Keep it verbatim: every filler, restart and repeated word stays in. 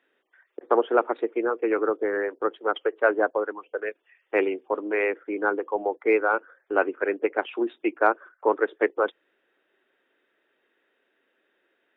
Estamos en la fase final, que yo creo que en próximas fechas ya podremos tener el informe final de cómo queda la diferente casuística con respecto a